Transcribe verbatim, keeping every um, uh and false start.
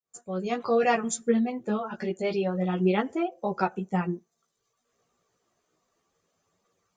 podían cobrar un suplemento a criterio del almirante o capitán.